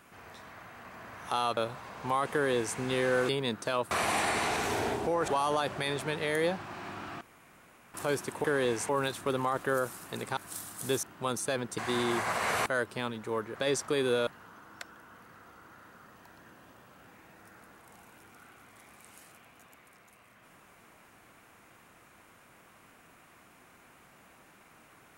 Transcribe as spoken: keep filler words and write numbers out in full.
Uh, the marker is near Intel Forest Wildlife Management Area. Posted coordinates is coordinates for the marker, and the this one seventy D, Fair County, Georgia. Basically, the